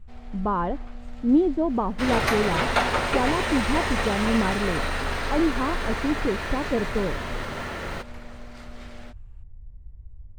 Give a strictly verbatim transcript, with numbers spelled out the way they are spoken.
बाळ, मी जो बाहुला केला त्याला तुझ्या पित्याने मारले आणि हा अशी चेष्टा करतोय.